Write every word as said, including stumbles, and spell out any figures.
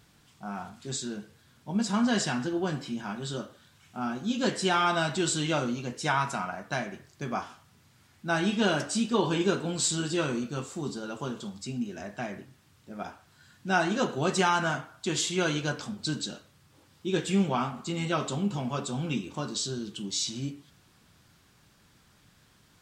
啊，就是我们常在想这个问题哈，就是啊，一个家呢，就是要有一个家长来带领，对吧？那一个机构和一个公司就要有一个负责的或者总经理来带领，对吧？那一个国家呢，就需要一个统治者，一个君王，今天叫总统或总理或者是主席。